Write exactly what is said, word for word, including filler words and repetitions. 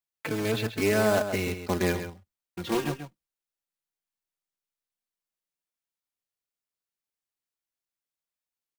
Primero sería eh, Toledo. ¿El suyo?